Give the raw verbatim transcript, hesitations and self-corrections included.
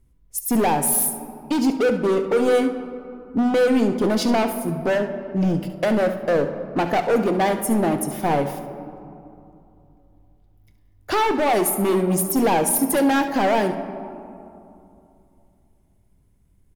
Steelers iji kpebie onye mmeri nke National Football League N F L maka oge nineteen ninety-five. Cowboys meriri Steelers site n'akara